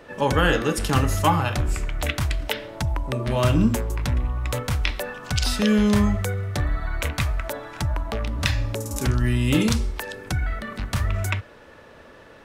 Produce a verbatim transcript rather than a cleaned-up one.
All right, let's count to five. One, two, three,